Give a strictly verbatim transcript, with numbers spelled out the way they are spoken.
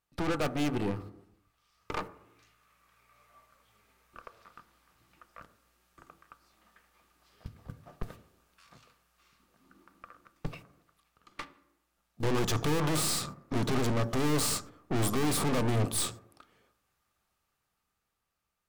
Leitura da Bíblia. Boa noite a todos. Leitura de Mateus, os dois fundamentos.